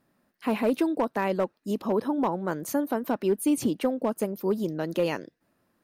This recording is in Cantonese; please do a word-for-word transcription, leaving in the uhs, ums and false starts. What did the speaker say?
係喺中國大陸以普通網民身份發表支持中國政府言論嘅人